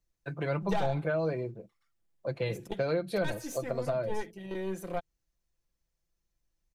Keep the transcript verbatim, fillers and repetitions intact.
El primer Pokémon Ya, creado de Disney. Ok, te estoy doy casi opciones o te lo seguro sabes. que, que es Ra-